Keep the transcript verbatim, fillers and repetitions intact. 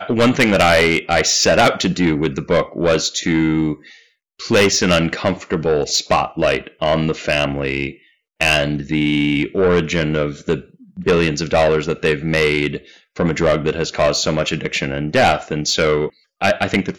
one thing that I, I set out to do with the book was to place an uncomfortable spotlight on the family and the origin of the billions of dollars that they've made from a drug that has caused so much addiction and death. And so I, I think that